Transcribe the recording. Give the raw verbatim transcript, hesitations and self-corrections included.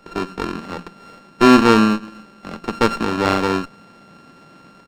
even uh, professional writers